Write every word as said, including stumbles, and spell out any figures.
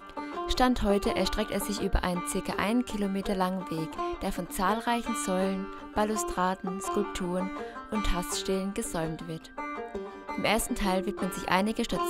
Stand heute erstreckt er sich über einen ca. einen Kilometer langen Weg, der von zahlreichen Säulen, Balustraden, Skulpturen und Taststelen gesäumt wird. Im ersten Teil widmen sich einige Stationen